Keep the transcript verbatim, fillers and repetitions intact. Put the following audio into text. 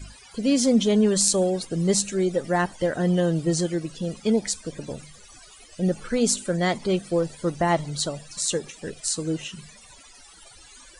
To these ingenuous souls the mystery that wrapped their unknown visitor became inexplicable, and the priest from that day forth forbade himself to search for its solution.